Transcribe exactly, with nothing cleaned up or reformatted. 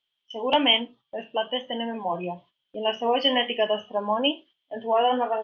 Segurament, les plantes tenen memòria, i en la seva genètica d'estramoni ens guarda una rancor.